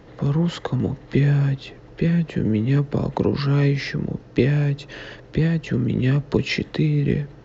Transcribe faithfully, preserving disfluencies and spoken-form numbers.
по русскому пять, пять у меня по окружающему пять, пять у меня по четыре